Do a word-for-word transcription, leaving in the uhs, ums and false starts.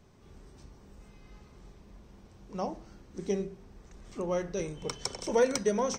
Now we can provide the input. So while we demonstrate